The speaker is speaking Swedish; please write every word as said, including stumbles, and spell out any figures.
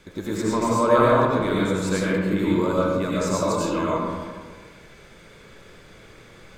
Det finns en massa varianter på det som säkert P O att gena saltsyran.